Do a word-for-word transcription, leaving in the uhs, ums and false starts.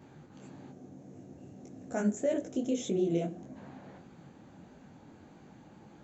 концерт кикишвили